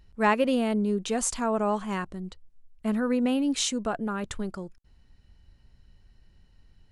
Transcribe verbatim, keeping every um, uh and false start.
Raggedy Ann knew just how it all happened, and her remaining shoe button eye twinkled.